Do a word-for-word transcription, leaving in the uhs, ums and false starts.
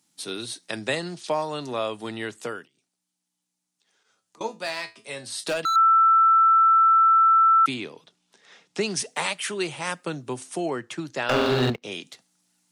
and then fall in love when you're thirty. Go back and study field. Things actually happened before two thousand eight.